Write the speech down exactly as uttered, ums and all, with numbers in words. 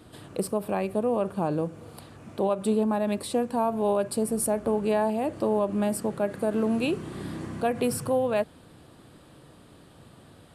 इसको फ्राई करो और खा लो। तो अब जो ये हमारा मिक्सचर था वो अच्छे से सेट हो गया है, तो अब मैं इसको कट कर लूँगी। कट इसको